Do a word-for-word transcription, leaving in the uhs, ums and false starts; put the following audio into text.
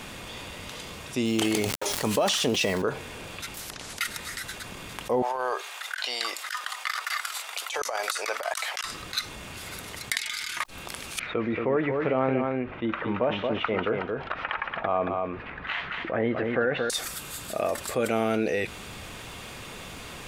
the combustion chamber over the turbines in the back. So before, so before you put you on, put on the combustion, combustion chamber, chamber um, um, I need I to need first uh, put on a